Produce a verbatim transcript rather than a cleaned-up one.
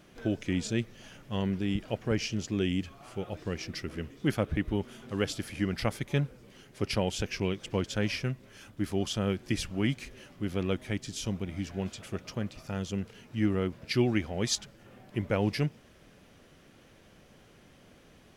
Paul Keasley. I'm the operations lead for Operation Trivium. We've had people arrested for human trafficking, for child sexual exploitation. We've also, this week, we've uh, located somebody who's wanted for a twenty thousand euro jewellery heist in Belgium.